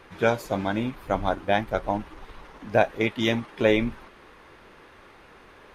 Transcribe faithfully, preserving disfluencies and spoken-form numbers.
withdraw some money from her bank account, the A T M claimed.